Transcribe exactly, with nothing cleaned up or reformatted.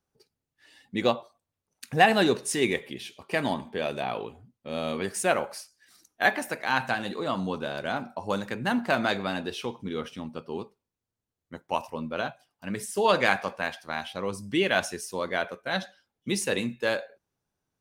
Míg a legnagyobb cégek is, a Canon például, vagy a Xerox, elkezdtek átállni egy olyan modellre, ahol neked nem kell megvenned egy sok milliós nyomtatót, meg patront bele, hanem egy szolgáltatást vásárolsz, bérelsz egy szolgáltatást, miszerint te